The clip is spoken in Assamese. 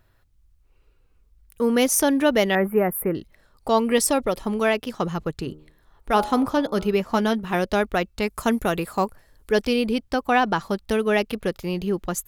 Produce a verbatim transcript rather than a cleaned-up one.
উমেশ চন্দ্ৰ বেনাৰ্জী আছিল কংগ্ৰেছৰ প্ৰথমগৰাকী সভাপতি, প্ৰথমখন অধিৱেশনত ভাৰতৰ প্ৰত্যেকখন প্ৰদেশক প্ৰতিনিধিত্ব কৰা বাসত্তৰ গৰাকী প্ৰতিনিধি উপস্থিত